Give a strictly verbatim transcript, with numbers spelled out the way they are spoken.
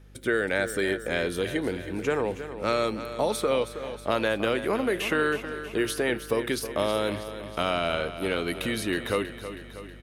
an athlete as a human in general. Um, also, on that note, you want to make sure that you're staying focused on, uh, you know, the cues of your coach.